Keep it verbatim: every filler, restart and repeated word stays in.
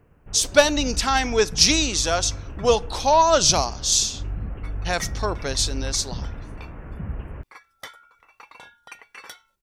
Spending time with Jesus will cause us to have purpose in this life.